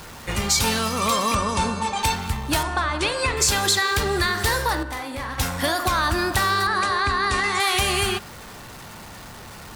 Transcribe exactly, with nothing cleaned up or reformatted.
绣要把鸳鸯绣上那合欢带呀，合欢带。